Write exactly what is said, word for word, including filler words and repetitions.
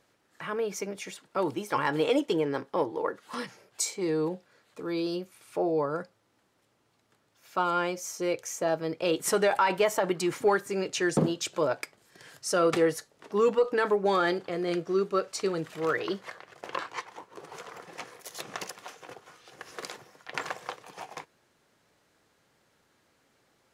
how many signatures? Oh, these don't have any, anything in them. Oh, Lord. One, two, three, four, five, six, seven, eight. So there, I guess I would do four signatures in each book. So there's glue book number one, and then glue book two and three.